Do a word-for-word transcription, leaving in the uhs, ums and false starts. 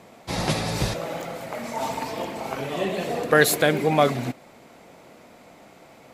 First time ko mag